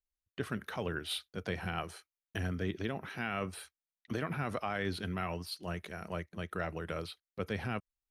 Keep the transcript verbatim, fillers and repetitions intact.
different colors that they have, and they they don't have they don't have eyes and mouths like uh, like like Graveler does, but they have